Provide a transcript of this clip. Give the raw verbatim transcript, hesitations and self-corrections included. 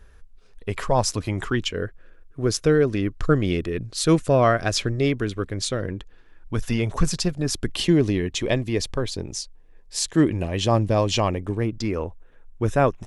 a cross-looking creature who was thoroughly permeated, so far as her neighbors were concerned, with the inquisitiveness peculiar to envious persons, scrutinized Jean Valjean a great deal, without